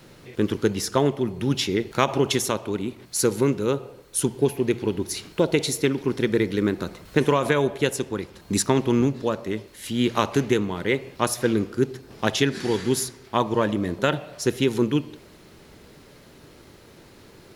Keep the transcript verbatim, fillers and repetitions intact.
pentru că discountul duce ca procesatorii să vândă sub costul de producție. Toate aceste lucruri trebuie reglementate pentru a avea o piață corectă. Discountul nu poate fi atât de mare astfel încât acel produs agroalimentar să fie vândut